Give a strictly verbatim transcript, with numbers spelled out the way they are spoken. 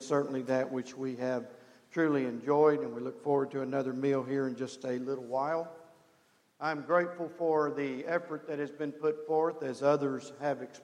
certainly that which we have truly enjoyed, and we look forward to another meal here in just a little while. I'm grateful for the effort that has been put forth, as others have expressed.